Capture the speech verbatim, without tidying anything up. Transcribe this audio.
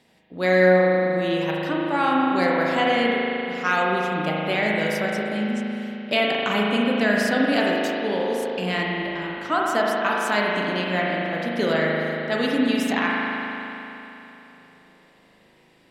where we have come from, where we're headed, how we can get there, those sorts of things. And I think that there are so many other tools and um, concepts outside of the Enneagram in particular that we can use to act